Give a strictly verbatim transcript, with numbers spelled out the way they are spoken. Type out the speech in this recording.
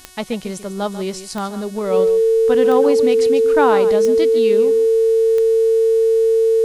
I think it is the loveliest song in the world, but it always makes me cry, doesn't it you?